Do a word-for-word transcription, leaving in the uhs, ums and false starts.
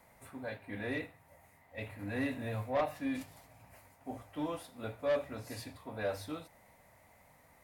fut acculé, et que le roi fut pour tous le peuple qui se trouvait à Suse.